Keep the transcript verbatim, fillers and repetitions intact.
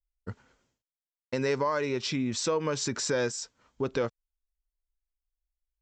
and they've already achieved so much success with their